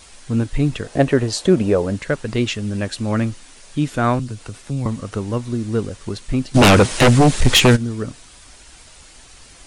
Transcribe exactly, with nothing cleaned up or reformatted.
When the painter entered his studio in trepidation the next morning, he found that the form of the lovely Lilith was painted out of every picture in the room.